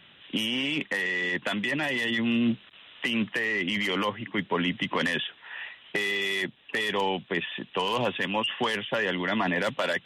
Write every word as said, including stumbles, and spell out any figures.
y eh, también ahí hay un tinte ideológico y político en eso. Eh, pero pues todos hacemos fuerza de alguna manera para